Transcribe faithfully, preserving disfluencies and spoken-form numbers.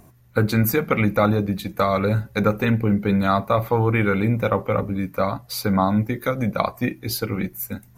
L'Agenzia per l'Italia Digitale è da tempo impegnata a favorire l'interoperabilità semantica di dati e servizi.